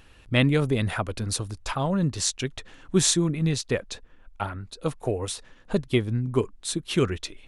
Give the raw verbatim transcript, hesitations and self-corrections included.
Many of the inhabitants of the town and district were soon in his debt, and, of course, had given good security.